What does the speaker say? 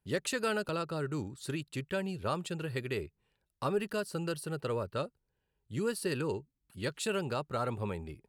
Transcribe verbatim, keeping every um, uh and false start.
యక్షగాన కళాకారుడు శ్రీ చిట్టాణి రామచంద్ర హెగ్డే అమెరికా సందర్శన తర్వాత యుఎస్ఎలో యక్షరంగా ప్రారంభమైంది.